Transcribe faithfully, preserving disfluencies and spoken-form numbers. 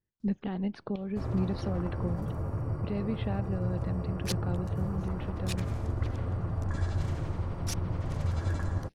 The planet's core is made of solid gold, but every traveler attempting to recover some will return.